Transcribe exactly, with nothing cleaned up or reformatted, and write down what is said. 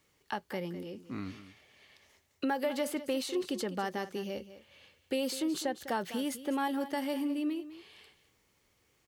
آپ کریں گے. مگر جیسے پیشنٹ کی جب بات آتی ہے، پیشنٹ شبد کا بھی استعمال ہوتا ہے ہندی میں.